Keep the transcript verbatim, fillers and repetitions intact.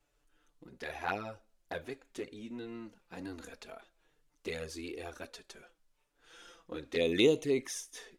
Und der Herr erweckte ihnen einen Retter, der sie errettete. Und der Lehrtext